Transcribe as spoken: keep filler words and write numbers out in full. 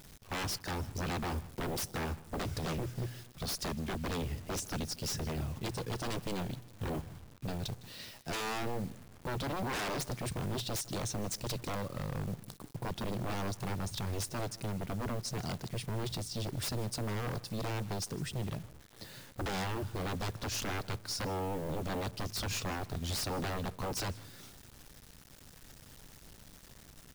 Láska, zrada, pravostná, bitvy. Prostě dobrý historický seriál. Je to, je to napínavý. No, dobře. Um, kulturní událost, teď už máme štěstí, já jsem vždycky říkal um, kulturní událost, která nás třeba historicky nebo do budoucna, ale teď už máme štěstí, že už se něco málo otvírá, byl jste už někde? No, no, jak to šlo, tak jsem velký, co šlo, takže jsem dal dokonce